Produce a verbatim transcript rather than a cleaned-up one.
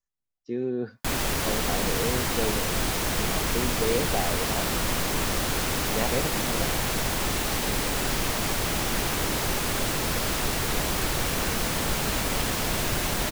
chứ không phải để chơi cái vé vào cái đó, giá vé nó cũng không rẻ.